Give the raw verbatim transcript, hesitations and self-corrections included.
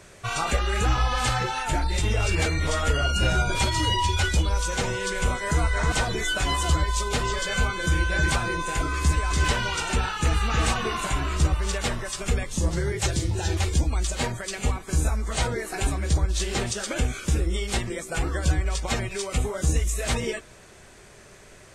Fling in the place, that girl line up on me door four, six, seven, eight.